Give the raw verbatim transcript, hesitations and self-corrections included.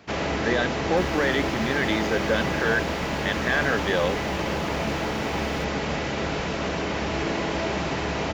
The unincorporated communities of Dunkirk and Tannerville